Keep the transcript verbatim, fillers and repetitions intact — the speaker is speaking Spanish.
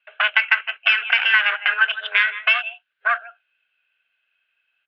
Puede sacarse siempre en la versión original de Burroughs.